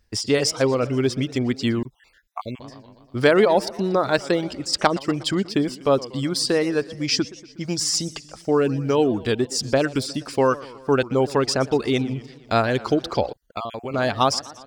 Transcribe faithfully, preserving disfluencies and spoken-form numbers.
is, yes, I want to do this meeting with you. And very often, I think it's counterintuitive, but you say that we should even seek for a no, that it's better to seek for, for that no, for example, in uh, a cold call. Uh, when I ask